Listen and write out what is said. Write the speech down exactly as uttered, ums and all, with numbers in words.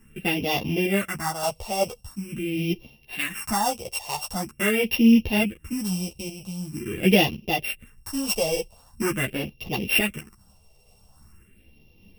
to find out more about our Pub P D hashtag, it's hashtag I T Pub P D E D U. Again, that's Tuesday, November twenty-second.